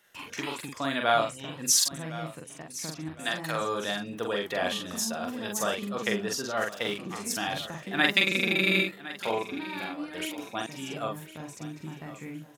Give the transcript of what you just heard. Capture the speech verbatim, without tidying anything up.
People complain about netcode and the wave dashing and stuff, and it's like, okay, this is our take on Smash, and I think and I totally valid. There's plenty of